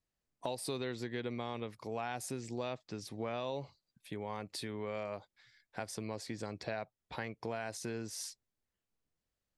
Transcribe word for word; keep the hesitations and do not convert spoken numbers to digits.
Also, there's a good amount of glasses left as well. If you want to uh, have some muskies on tap, pint glasses.